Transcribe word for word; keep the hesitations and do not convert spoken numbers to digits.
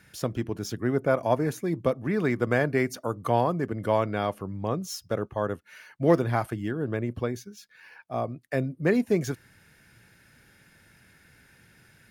Some people disagree with that, obviously, but really the mandates are gone. They've been gone now for months, better part of more than half a year in many places. Um, and many things have